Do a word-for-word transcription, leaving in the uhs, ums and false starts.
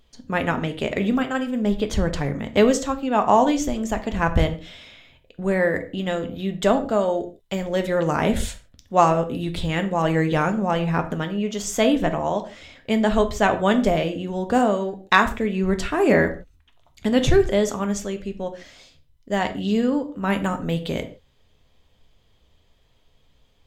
might not make it, or you might not even make it to retirement. It was talking about all these things that could happen where, you know, you don't go and live your life while you can, while you're young, while you have the money. You just save it all in the hopes that one day you will go after you retire. And the truth is, honestly, people, that you might not make it